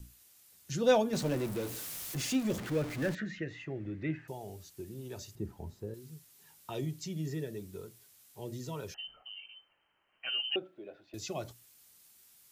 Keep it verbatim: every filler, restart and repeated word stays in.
Je voudrais revenir sur l'anecdote. Figure-toi qu'une association de défense de l'université française a utilisé l'anecdote en disant la chose que l'association a